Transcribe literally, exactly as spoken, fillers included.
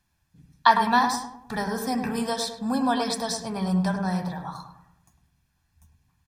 Además, producen ruidos muy molestos en el entorno de trabajo.